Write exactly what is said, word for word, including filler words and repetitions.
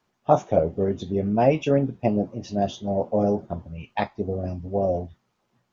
Huffco grew to be a major independent international oil company active around the world.